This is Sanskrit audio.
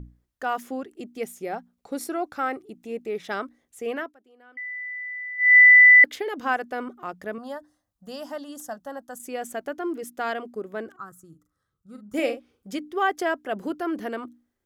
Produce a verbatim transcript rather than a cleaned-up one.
काफूर् इत्यस्य खुसरो खान् इत्येतेषां सेनापतीनां दक्षिणभारतम् आक्रम्य देहली सल्तनतस्य सततं विस्तारं कुर्वन् आसीत्, युद्धे जित्वा च प्रभूतं धनं